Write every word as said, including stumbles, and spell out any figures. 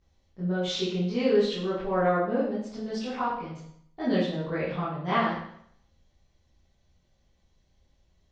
The most she can do is to report our movements to Mister Hopkins, and there's no great harm in that."